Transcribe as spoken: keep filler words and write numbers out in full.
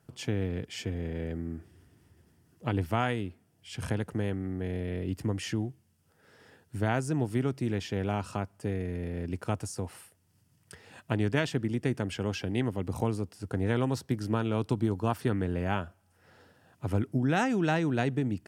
שהלוואי שחלק מהם התממשו, ואז זה מוביל אותי לשאלה אחת לקראת הסוף. אני יודע שבילית איתם שלוש שנים, אבל בכל זאת זה כנראה לא מספיק זמן לאוטוביוגרפיה מלאה. אבל אולי, אולי, אולי במקרה,